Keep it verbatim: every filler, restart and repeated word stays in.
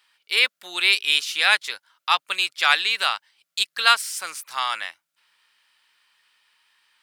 एह् पूरे एशिया च अपनी चाल्ली दा इक्कला संस्थान ऐ।